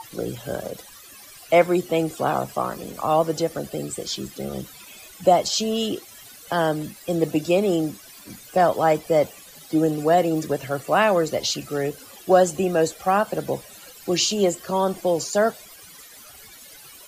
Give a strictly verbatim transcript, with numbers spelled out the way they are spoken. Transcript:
livelihood. Everything flower farming, all the different things that she's doing. That she, um, in the beginning, felt like that doing weddings with her flowers that she grew was the most profitable. Well, she has gone full circle.